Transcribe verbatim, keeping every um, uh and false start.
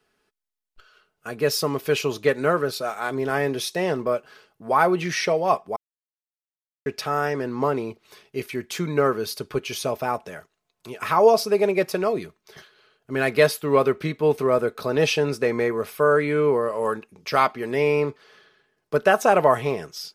I guess some officials get nervous. I, I mean, I understand, but why would you show up? Why your time and money if you're too nervous to put yourself out there? How else are they going to get to know you? I mean, I guess through other people, through other clinicians, they may refer you or, or drop your name, but that's out of our hands.